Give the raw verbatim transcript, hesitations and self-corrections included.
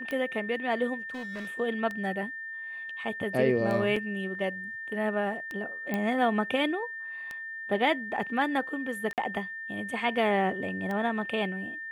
كده كان بيرمي عليهم طوب من فوق المبنى ده. الحتة دي ايوه اه. بتموتني بجد. انا ب... لو... يعني أنا لو مكانه بجد اتمنى اكون بالذكاء ده. يعني دي حاجة، يعني لو انا مكانه يعني